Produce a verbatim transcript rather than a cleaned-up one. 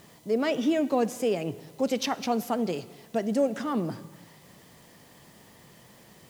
They might hear God saying, go to church on Sunday, but they don't come.